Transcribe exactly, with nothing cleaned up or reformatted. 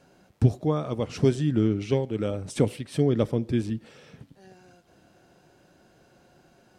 Pourquoi avoir choisi le genre de la science-fiction et de la fantasy ?